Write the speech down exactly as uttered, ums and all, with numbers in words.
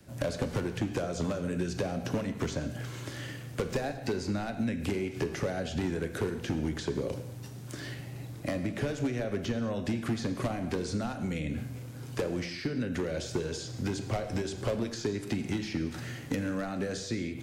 as compared to two thousand eleven. It is down twenty percent. But that does not negate the tragedy that occurred two weeks ago. And because we have a general decrease in crime does not mean that we shouldn't address this, this, this public safety issue in and around S C